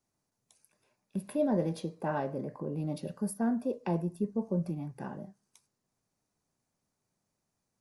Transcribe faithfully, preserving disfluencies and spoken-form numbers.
Il clima delle città e delle colline circostanti è di tipo continentale.